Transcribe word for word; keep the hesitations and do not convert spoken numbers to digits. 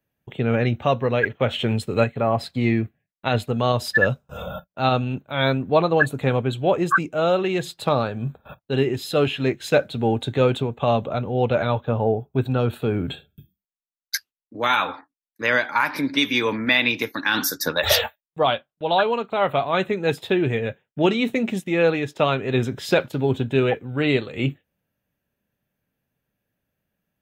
you know, any pub-related questions that they could ask you as the master. Um, and one of the ones that came up is, what is the earliest time that it is socially acceptable to go to a pub and order alcohol with no food? Wow. There, are, I can give you a many different answer to this. Right. Well, I want to clarify. I think there's two here. What do you think is the earliest time it is acceptable to do it, really?